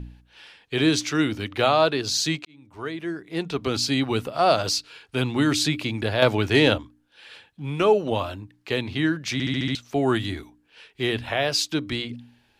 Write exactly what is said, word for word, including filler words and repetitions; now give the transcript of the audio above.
It is true that God is seeking greater intimacy with us than we're seeking to have with Him. No one can hear Jesus for you. It has to be